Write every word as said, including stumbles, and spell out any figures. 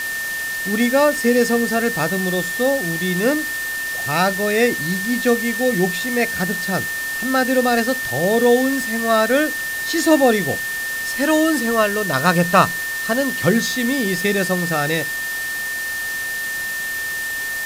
우리가 세례성사를 받음으로써 우리는 과거에 이기적이고 욕심에 가득 찬, 한마디로 말해서 더러운 생활을 씻어버리고 새로운 생활로 나가겠다 하는 결심이 이 세례성사 안에